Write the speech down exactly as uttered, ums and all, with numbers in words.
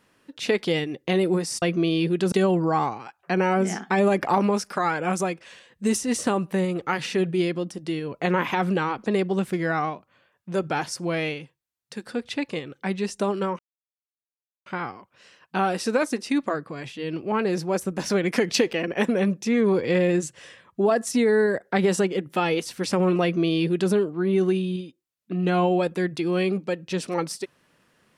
chicken and it was like me who does still raw. And I was, yeah. I like almost cried. I was like, this is something I should be able to do. And I have not been able to figure out the best way to cook chicken. I just don't know how. Uh, so that's a two-part question. One is, what's the best way to cook chicken? And then two is, what's your, I guess, like advice for someone like me who doesn't really know what they're doing, but just wants to